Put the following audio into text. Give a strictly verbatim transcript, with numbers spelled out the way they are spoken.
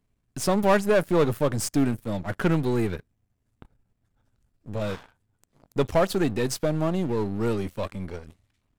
some parts of that feel like a fucking student film. I couldn't believe it. But the parts where they did spend money were really fucking good.